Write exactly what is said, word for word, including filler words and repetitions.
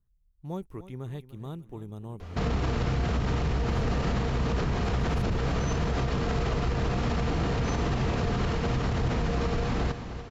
মই প্ৰতিমাহে কিমান পৰিমাণৰ ভাড়া